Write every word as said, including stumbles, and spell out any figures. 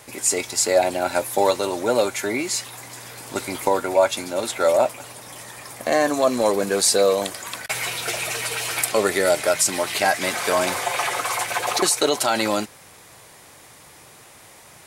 I think it's safe to say I now have four little willow trees. Looking forward to watching those grow up. And one more windowsill. Over here I've got some more catmint going. Just little tiny ones.